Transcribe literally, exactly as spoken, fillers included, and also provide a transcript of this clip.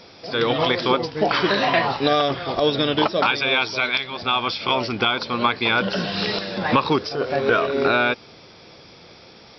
Stel je opgelicht wordt? Nou, I was gonna do something. Hij zei ja, ze zijn Engels, nou was Frans en Duits, maar dat maakt niet uit. Maar goed. Ja. Uh,